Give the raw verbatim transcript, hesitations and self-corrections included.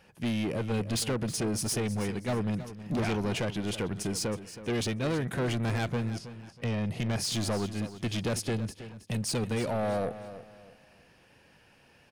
the uh, the disturbances the same way the government yeah. is able to attract the disturbances. So there's another incursion that happens, and he messages all the Digidestined, and so they all